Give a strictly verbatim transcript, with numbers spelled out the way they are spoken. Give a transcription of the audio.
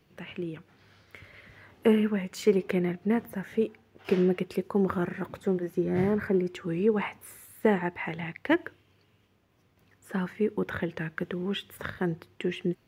طيح ليا. ايوا هادشي اللي كان البنات. صافي كما قلت لكم غرقته مزيان، خليته هي واحد الساعه بحال هكاك صافي، ودخلت هكا دوشت سخنت الدوش